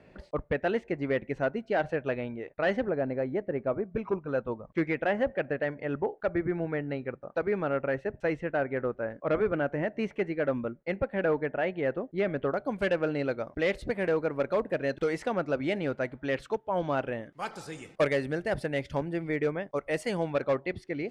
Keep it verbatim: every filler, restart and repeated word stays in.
और पैंतालीस KG wait के साथ ही चार सेट लगाएंगे। ट्राइसेप लगाने का ये तरीका भी बिल्कुल गलत होगा, क्योंकि ट्राइसेप करते टाइम एल्बो कभी भी मूवमेंट नहीं करता, तभी हमारा ट्राइसेप सही से टारगेट होता है। और अभी बनाते हैं तीस केजी का डंबल। इन पर खड़े होकर ट्राई किया तो ये हमें थोड़ा कंफर्टेबल नहीं लगा। प्लेट्स पे खड़े होकर वर्कआउट कर रहे हैं तो इसका मतलब ये नहीं होता कि प्लेट्स को पाँव मार रहे हैं। बात तो सही है। और गाइस मिलते हैं आपसे नेक्स्ट होम जिम वीडियो में, और ऐसे होम वर्कआउट टिप्स के लिए